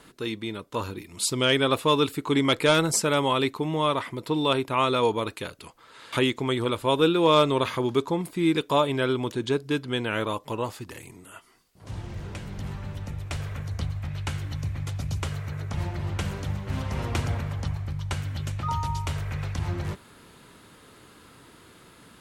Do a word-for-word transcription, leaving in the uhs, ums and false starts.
الطيبين الطاهرين. مستمعينا الأفاضل في كل مكان، السلام عليكم ورحمة الله تعالى وبركاته. حيكم أيها الأفاضل ونرحب بكم في لقائنا المتجدد من عراق الرافدين.